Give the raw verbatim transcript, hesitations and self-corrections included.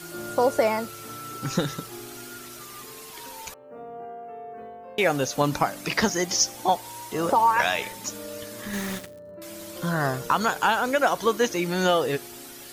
Full sand. Here on this one part because it just won't do it Thought. right. Uh, I'm not. I, I'm gonna upload this even though it